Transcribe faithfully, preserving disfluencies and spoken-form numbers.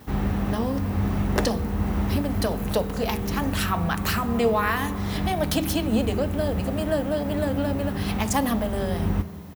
แล้วจบให้มันจบจบคือแอคชั่นทำอะทำดีวะไม่มาคิดคิดอย่างนี้เดี๋ยวก็เลิกเดี๋ยวก็ไม่เลิกเลิกไม่เลิกเลิกไม่เลิกแอคชั่นทำไปเลย